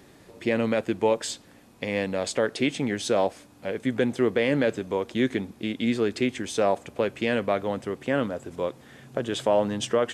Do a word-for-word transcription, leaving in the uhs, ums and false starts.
piano method books and uh, start teaching yourself. Uh, if you've been through a band method book, you can e easily teach yourself to play piano by going through a piano method book by just following the instructions.